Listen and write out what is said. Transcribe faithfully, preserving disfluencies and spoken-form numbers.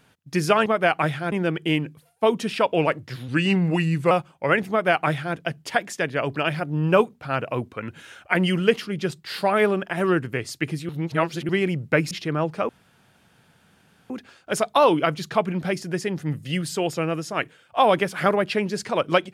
designs like that, I had them in Photoshop or like Dreamweaver or anything like that. I had a text editor open. I had Notepad open. And you literally just trial and errored this because you can obviously really basic H T M L code. It's like, oh, I've just copied and pasted this in from view source on another site. Oh, I guess, how do I change this color? Like,